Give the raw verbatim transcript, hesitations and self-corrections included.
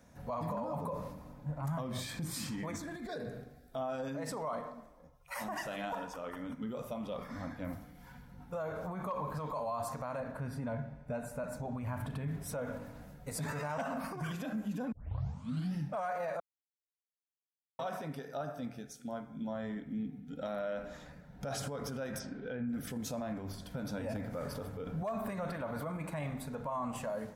Well, I've got, I've got. Uh-huh. Oh, should you? Well, it's really good. Uh, it's all right. I'm staying out of this argument. We've got a thumbs up from behind the camera. No, we've got because we've got to ask about it because you know that's that's what we have to do. So it's a good album. you don't. You don't. All right. Yeah. I think it, I think it's my my uh, best work to date in, from some angles. Depends how you yeah. think about stuff. But one thing I do love is when we came to the Barn show,